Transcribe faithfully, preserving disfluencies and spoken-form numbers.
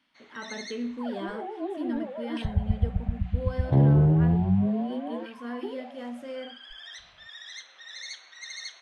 Aparte del cuidado, si no me cuidan al niño, ¿yo cómo puedo trabajar? Y, y no sabía qué hacer.